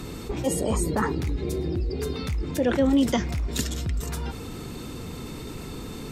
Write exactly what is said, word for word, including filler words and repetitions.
es esta. Pero qué bonita.